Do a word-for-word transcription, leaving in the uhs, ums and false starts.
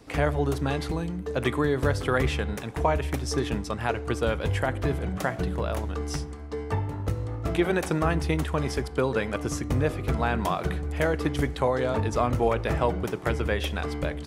Careful dismantling, a degree of restoration, and quite a few decisions on how to preserve attractive and practical elements. Given it's a nineteen twenty-six building that's a significant landmark, Heritage Victoria is on board to help with the preservation aspect.